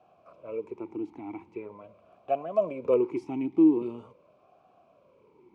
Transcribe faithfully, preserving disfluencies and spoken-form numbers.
Lalu kita terus ke arah Jerman. Dan memang di Balukistan itu uh,